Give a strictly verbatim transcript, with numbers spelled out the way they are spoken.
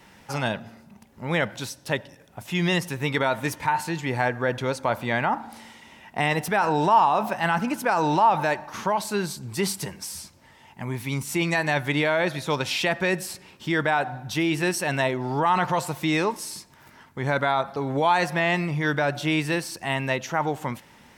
Isn't it? I'm going to just take a few minutes to think about this passage we had read to us by Fiona. And it's about love, and I think it's about love that crosses distance. And we've been seeing that in our videos. We saw the shepherds hear about Jesus and they run across the fields. We heard about the wise men hear about Jesus and they travel from